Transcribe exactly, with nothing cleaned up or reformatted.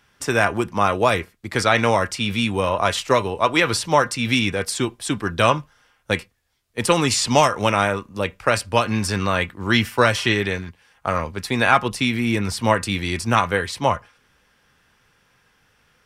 to that with my wife because I know our T V well. I struggle. We have a smart T V that's su- super dumb. Like, it's only smart when I, like, press buttons and, like, refresh it. And, I don't know, between the Apple T V and the smart T V, it's not very smart.